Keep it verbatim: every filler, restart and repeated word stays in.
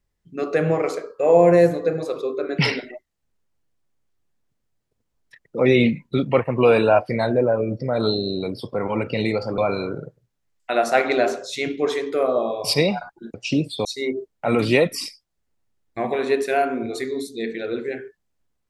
No tenemos receptores, no tenemos absolutamente nada. Oye, y tú, por ejemplo, de la final de la última del, del Super Bowl, ¿a quién le ibas algo al... A las Águilas, cien por ciento. Sí, los Chiefs o Sí, a los Jets? no, con los Jets eran los Eagles de Filadelfia.